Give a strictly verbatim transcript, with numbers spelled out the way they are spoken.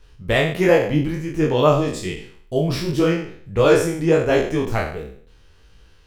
ব্যাংকের এক বিবৃতিতে বলা হয়েছে, অংশু জৈন ডয়েশ ইন্ডিয়ার দায়িত্বেও থাকবেন।